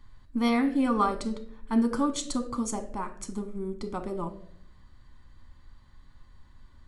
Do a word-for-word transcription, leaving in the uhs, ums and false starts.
There he alighted, and the coach took Cosette back to the Rue de Babylone.